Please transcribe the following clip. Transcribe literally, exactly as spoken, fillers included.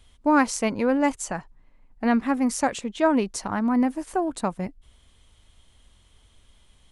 Why, I sent you a letter, and I'm having such a jolly time I never thought of it.